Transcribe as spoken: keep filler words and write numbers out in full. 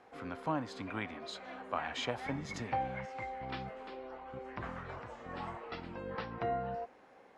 from the finest ingredients by our chef and his team.